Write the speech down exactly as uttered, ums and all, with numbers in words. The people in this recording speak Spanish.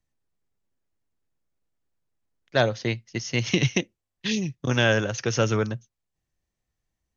Claro, sí, sí, sí. Una de las cosas buenas.